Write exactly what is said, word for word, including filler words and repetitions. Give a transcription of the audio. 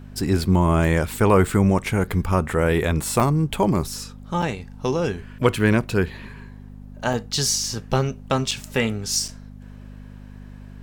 is my fellow film watcher, compadre and son, Thomas. Hi, hello. What you been up to? Uh, just a bun- bunch of things.